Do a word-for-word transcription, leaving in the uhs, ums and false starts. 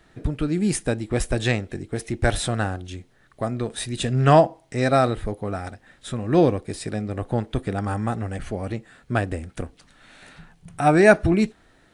Dal punto di vista di questa gente, di questi personaggi, quando si dice no, era al focolare, sono loro che si rendono conto che la mamma non è fuori, ma è dentro. Aveva pulito